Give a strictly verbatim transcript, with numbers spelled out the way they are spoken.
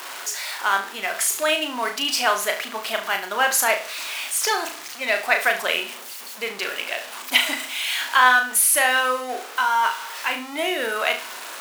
um, you know, explaining more details that people can't find on the website, still, you know, quite frankly, didn't do any good. um, so uh, I knew at